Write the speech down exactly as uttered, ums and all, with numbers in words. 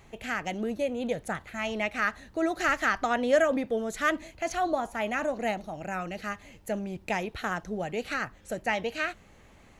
ค่ะกันมื้อเย็นนี้เดี๋ยวจัดให้นะคะคุณลูกค้าค่ะตอนนี้เรามีโปรโมชั่นถ้าเช่ามอไซค์หน้าโรงแรมของเรานะคะจะมีไกด์พาทัวร์ด้วยค่ะสนใจไหมคะ